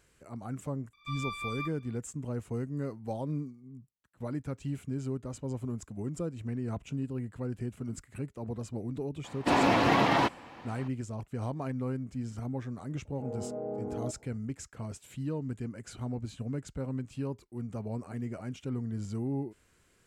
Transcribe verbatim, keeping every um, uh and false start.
Am Anfang dieser Folge, die letzten drei Folgen, waren qualitativ nicht so das, was ihr von uns gewohnt seid. Ich meine, ihr habt schon niedrige Qualität von uns gekriegt, aber das war unterirdisch sozusagen. Nein, wie gesagt, wir haben einen neuen, dieses haben wir schon angesprochen, das, den Tascam Mixcast vier, mit dem Ex, haben wir ein bisschen rumexperimentiert und da waren einige Einstellungen nicht so